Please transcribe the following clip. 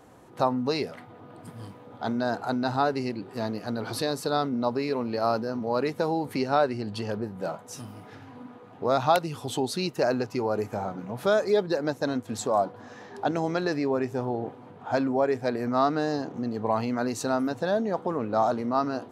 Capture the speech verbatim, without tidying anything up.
تنظير أن أن هذه يعني أن الحسين عليه السلام نظير لآدم ورثه في هذه الجهة بالذات، وهذه خصوصيته التي ورثها منه. فيبدأ مثلا في السؤال أنه ما الذي ورثه؟ هل ورث الإمامة من إبراهيم عليه السلام مثلا؟ يقولون لا، الإمامة